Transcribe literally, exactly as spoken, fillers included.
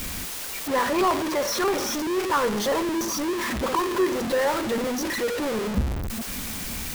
La réhabilitation est signée par une jeune Lucie, le compositeur de musique le pays.